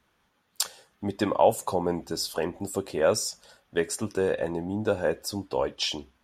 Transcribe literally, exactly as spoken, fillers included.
Mit dem Aufkommen des Fremdenverkehrs wechselte eine Minderheit zum Deutschen.